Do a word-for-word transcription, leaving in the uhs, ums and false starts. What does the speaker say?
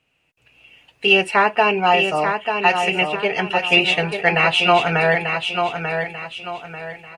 The attack on Riesel had significant implications for national American national American national American